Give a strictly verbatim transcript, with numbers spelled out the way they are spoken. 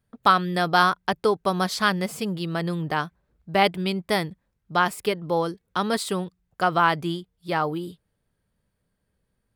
ꯄꯥꯝꯅꯕ ꯑꯇꯣꯞꯄ ꯃꯁꯥꯟꯅꯁꯤꯡꯒꯤ ꯃꯅꯨꯡꯗ ꯕꯦꯗꯃꯤꯟꯇꯟ, ꯕꯥꯁꯀꯦꯠꯕꯣꯜ ꯑꯃꯁꯨꯡ ꯀꯕꯥꯗꯤ ꯌꯥꯎꯏ꯫